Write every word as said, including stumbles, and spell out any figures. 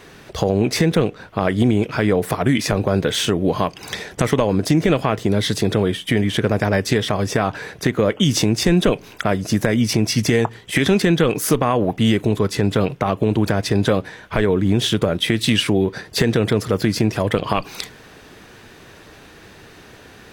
同签证啊、移民还有法律相关的事务哈。那说到我们今天的话题呢，是请郑伟俊律师跟大家来介绍一下这个疫情签证啊，以及在疫情期间学生签证、四八五毕业工作签证、打工度假签证，还有临时短缺技术签证政策的最新调整哈。